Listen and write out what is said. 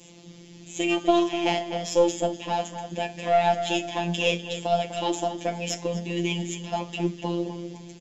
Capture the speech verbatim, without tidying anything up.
Singapore had also surpassed the Karachi target for the cost of primary school buildings per pupil.